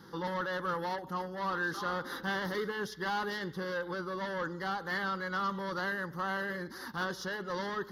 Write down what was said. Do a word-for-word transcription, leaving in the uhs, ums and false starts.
The Lord ever walked on water, so uh, he just got into it with the Lord and got down and humble there in prayer and uh, said, the Lord